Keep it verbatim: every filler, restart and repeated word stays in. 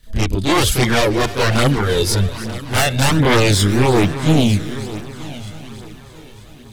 people do is figure out what their number is, and that number is really key